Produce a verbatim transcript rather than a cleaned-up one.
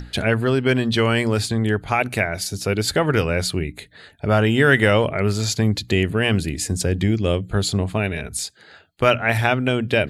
I've really been enjoying listening to your podcast since I discovered it last week. About a year ago, I was listening to Dave Ramsey since I do love personal finance. But I have no debt